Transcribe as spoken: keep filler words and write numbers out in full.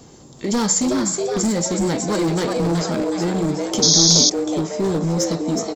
Yeah, same lah, isn't it the same? Like what you like most, right? Then you keep doing it, you feel the most happy.